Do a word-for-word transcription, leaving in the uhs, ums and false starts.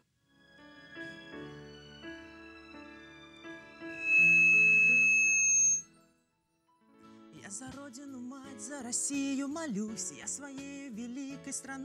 Я за родину, мать, за Россию молюсь, я своей великой страной.